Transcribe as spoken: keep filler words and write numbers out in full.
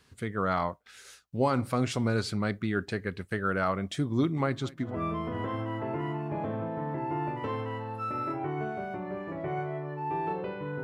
figure out. One, functional medicine might be your ticket to figure it out. And two, gluten might just be one.